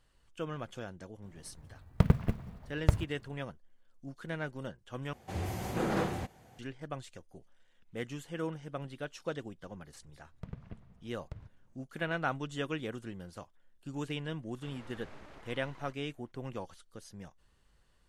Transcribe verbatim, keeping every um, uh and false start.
초점을 맞춰야 한다고 강조했습니다. 젤렌스키 대통령은 우크라이나군은 점령지를 해방시켰고 매주 새로운 해방지가 추가되고 있다고 말했습니다. 이어 우크라이나 남부 지역을 예로 들면서 그곳에 있는 모든 이들은 대량 파괴의 고통을 겪었으며